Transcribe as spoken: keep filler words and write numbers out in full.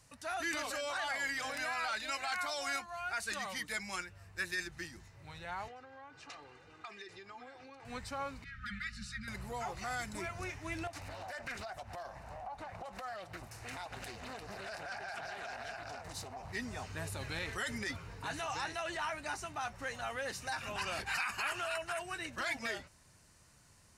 He just showed out here, he on your line. You know what I told him? I said, you keep that money, let's let it be you. When y'all want to run trolls, I'm letting you know. When, when, when trolls get the bitches sitting in the garage, okay. Mine nigga. We, we look. That bitch like a barrel. Okay. What barrels do? Out the in y'all. That's so bad. Pregnant. I know, I know y'all already got somebody pregnant already. Slack over there. I don't know, I don't know what he doing. Pregnant.